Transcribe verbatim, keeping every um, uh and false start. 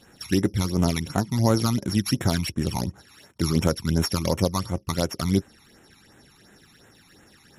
Pflegepersonal in Krankenhäusern sieht sie keinen Spielraum. Gesundheitsminister Lauterbach hat bereits angekündigt,